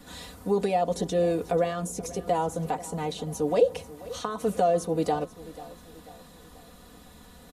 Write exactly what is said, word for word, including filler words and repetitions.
we'll be able to do around sixty thousand vaccinations a week. Half of those will be done